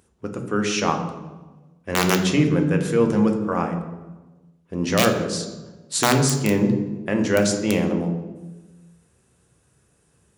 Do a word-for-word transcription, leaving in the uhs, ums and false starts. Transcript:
with the first shot, and an achievement that filled him with pride. And Jarvis soon skinned and dressed the animal.